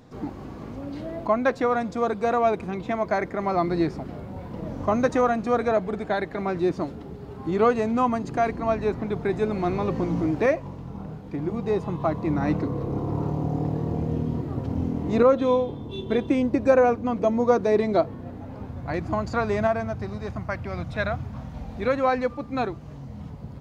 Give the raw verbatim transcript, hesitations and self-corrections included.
కొండ చివరంచి వరకు గారు వాళ్ళకి సంక్షేమ కార్యక్రమాలు అందజేసాం. కొండ చివరంచి వరకు గారు అభివృద్ధి కార్యక్రమాలు చేసాం. ఈరోజు ఎన్నో మంచి కార్యక్రమాలు చేసుకుంటే ప్రజలు మన్ననలు పొందుతుంటే తెలుగుదేశం పార్టీ నాయకులు ఈరోజు ప్రతి ఇంటికి గారు వెళ్తున్నాం దమ్ముగా ధైర్యంగా. ఐదు సంవత్సరాలు ఏనారైనా తెలుగుదేశం పార్టీ వాళ్ళు వచ్చారా? ఈరోజు వాళ్ళు చెప్పుతున్నారు